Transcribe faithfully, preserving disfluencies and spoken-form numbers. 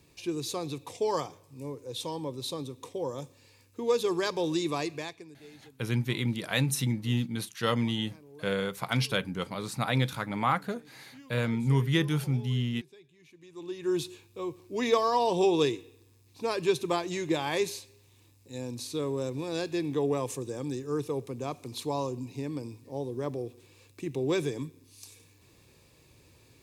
to the sons of Korah, a psalm of the sons of Korah, who was a rebel Levite back in the days of... Da sind wir eben die einzigen, die Miss Germany äh, veranstalten dürfen. Also es ist eine eingetragene Marke. Ähm, nur wir dürfen die... We are all holy. It's not just about you guys. And so, uh, well, that didn't go well for them. The earth opened up and swallowed him and all the rebel people with him.